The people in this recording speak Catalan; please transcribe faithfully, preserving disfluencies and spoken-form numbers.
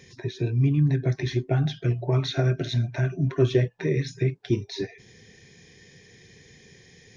El mínim de participants pel qual s'ha de presentar un projecte és de quinze.